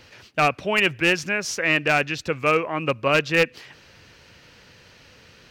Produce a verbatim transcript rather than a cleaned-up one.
Uh, point of business, and uh, just to vote on the budget.